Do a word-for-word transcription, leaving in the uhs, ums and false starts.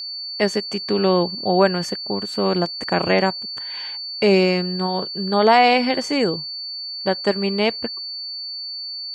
ese título o bueno, ese curso, la carrera, eh, no, no la he ejercido. La terminé, pero